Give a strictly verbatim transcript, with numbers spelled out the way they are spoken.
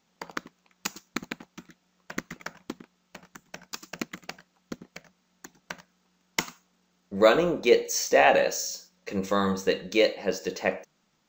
Running git status confirms that Git has detected